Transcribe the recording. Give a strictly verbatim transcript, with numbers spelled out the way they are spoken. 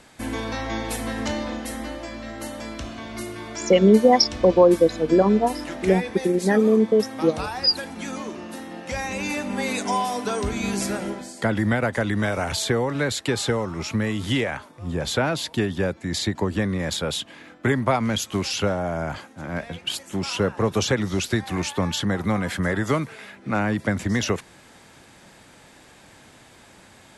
Semillas ovoides oblongas, longitudinalmente estriadas. Καλημέρα, καλημέρα σε όλες και σε όλους. Με υγεία για σας και για τις οικογένειές σας. Πριν πάμε στους, α, στους πρωτοσέλιδους τίτλους των σημερινών εφημερίδων, να υπενθυμίσω